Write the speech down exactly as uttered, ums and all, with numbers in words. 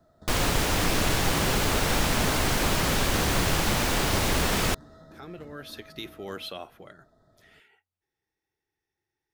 Commodore sixty-four software.